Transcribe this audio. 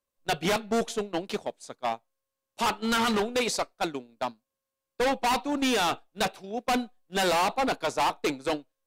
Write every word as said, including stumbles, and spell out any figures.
na biak buk sung nong ki khop saka phat na nong nei sak ka lungdam to patu nia na thu pan na la pan ka zak ting jong